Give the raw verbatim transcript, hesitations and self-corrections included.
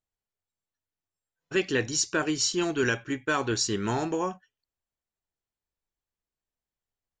Avec la disparition de la plupart de ses membres,